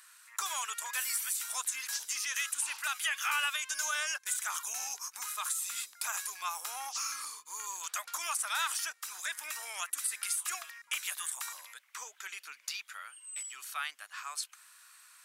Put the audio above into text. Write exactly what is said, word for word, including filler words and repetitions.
Comment notre organisme s'y prend-il pour digérer tous ces plats bien gras la veille de Noël? Escargot, boule farcie, dindon marron... Oh, donc comment ça marche? Nous répondrons à toutes ces questions et bien d'autres encore. But poke a little deeper and you'll find that house...